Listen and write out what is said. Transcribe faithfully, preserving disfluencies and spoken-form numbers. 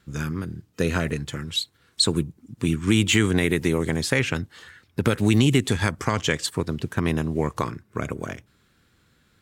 them, and they hired interns. So we we rejuvenated the organization, but we needed to have projects for them to come in and work on right away.